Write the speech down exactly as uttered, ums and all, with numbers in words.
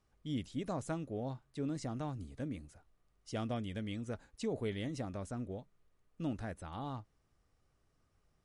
一提到三国，就能想到你的名字，想到你的名字就会联想到三国，弄太杂。